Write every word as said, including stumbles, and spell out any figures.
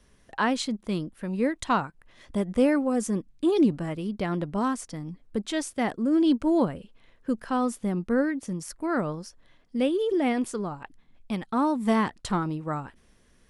I should think from your talk that there wasn't anybody down to Boston but just that loony boy who calls them birds and squirrels Lady Lancelot and all that Tommy rot.